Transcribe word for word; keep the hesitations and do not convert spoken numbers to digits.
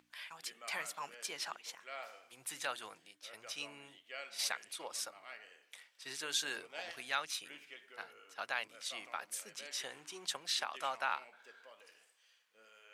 然后请 Terence 帮我们介绍一下。名字叫做你曾经想做什么，其实就是我们会邀请啊，要带你去把自己曾经从小到大